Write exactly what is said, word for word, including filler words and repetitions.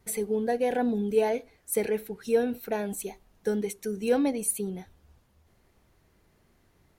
la Segunda Guerra Mundial se refugió en Francia, donde estudió medicina.